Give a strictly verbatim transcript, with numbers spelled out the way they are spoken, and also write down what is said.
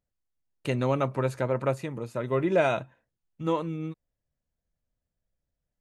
que no van a poder escapar para siempre. O sea, el gorila no,